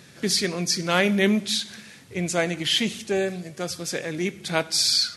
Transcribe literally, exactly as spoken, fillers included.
ein bisschen uns hineinnimmt in seine Geschichte, in das, was er erlebt hat,